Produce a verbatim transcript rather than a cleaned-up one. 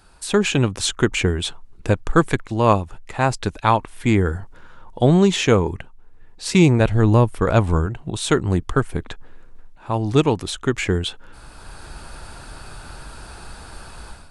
Assertion of the Scriptures that perfect love casteth out fear only showed, seeing that her love for Everard was certainly perfect, how little the Scriptures